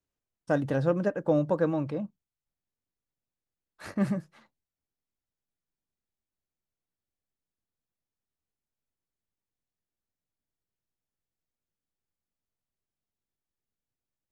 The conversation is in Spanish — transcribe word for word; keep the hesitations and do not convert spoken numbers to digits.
O sea, literal, solamente con un Pokémon, ¿qué?